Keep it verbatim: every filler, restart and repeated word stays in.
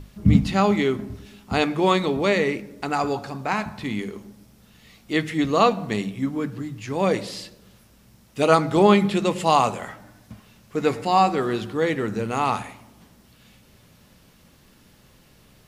me tell you, I am going away, and I will come back to you. If you loved me, you would rejoice that I'm going to the Father, for the Father is greater than I.